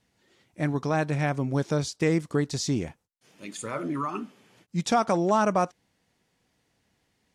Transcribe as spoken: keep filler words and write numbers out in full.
and we're glad to have him with us. Dave, great to see you. Thanks for having me, Ron. You talk a lot about